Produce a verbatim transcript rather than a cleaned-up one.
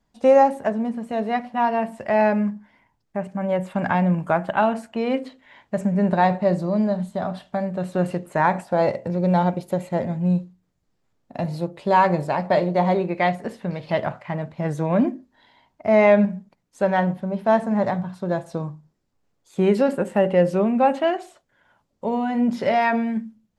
Ich sehe das, also mir ist das ja sehr klar, dass, ähm, dass man jetzt von einem Gott ausgeht. Das mit den drei Personen, das ist ja auch spannend, dass du das jetzt sagst, weil so genau habe ich das halt noch nie also so klar gesagt, weil der Heilige Geist ist für mich halt auch keine Person, ähm, sondern für mich war es dann halt einfach so, dass so Jesus ist halt der Sohn Gottes und ähm,